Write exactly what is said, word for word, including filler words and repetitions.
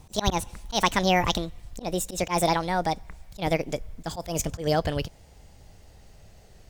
feeling as, hey, if I come here, I can, you know, these these are guys that I don't know, but, you know, the, the whole thing is completely open. We can